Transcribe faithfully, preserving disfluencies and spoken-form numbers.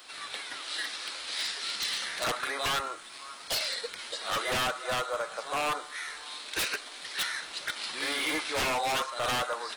तकरीबन अब याद याद रखतान बीही की आवाज करा दो